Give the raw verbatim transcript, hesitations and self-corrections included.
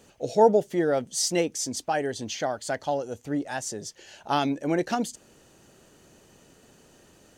a horrible fear of snakes and spiders and sharks. I call it the three S's. Um, and when it comes to